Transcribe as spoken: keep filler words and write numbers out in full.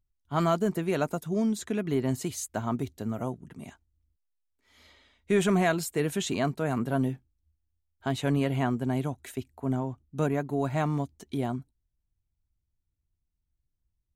Han hade inte velat att hon skulle bli den sista han bytte några ord med. Hur som helst är det för sent att ändra nu. Han kör ner händerna i rockfickorna och börjar gå hemåt igen.